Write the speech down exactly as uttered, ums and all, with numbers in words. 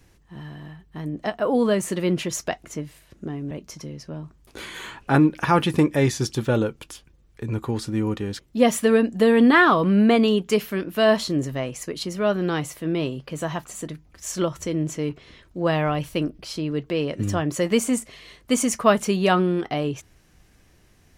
uh, and uh, all those sort of introspective moments to do as well. And how do you think Ace has developed in the course of the audios? Yes, there are there are now many different versions of Ace, which is rather nice for me because I have to sort of slot into where I think she would be at the mm. time. So this is this is quite a young Ace.